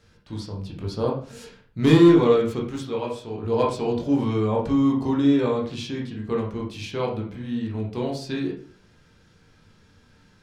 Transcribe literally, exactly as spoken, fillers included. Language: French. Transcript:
tous un petit peu ça. Mais voilà, une fois de plus, le rap, se, le rap se retrouve un peu collé à un cliché qui lui colle un peu au t-shirt depuis longtemps. C'est